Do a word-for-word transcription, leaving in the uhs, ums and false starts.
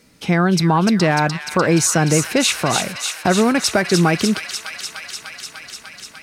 Karen's mom and dad for a Sunday fish fry. Everyone expected Mike and